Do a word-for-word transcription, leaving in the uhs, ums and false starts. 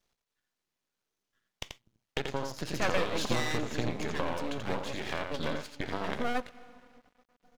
It was difficult not to think about what he had left behind.